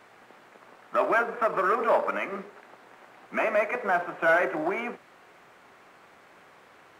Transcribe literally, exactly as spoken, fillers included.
The width of the root opening may make it necessary to weave